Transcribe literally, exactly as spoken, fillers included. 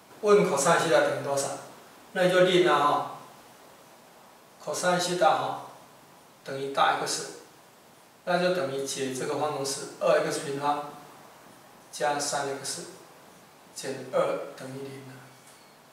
问 cos 西塔等于多少？那你就令了哈 ，cos 西塔哈等于大 X， 那就等于解这个方程式二 x 平方加三 x 减二等于零了。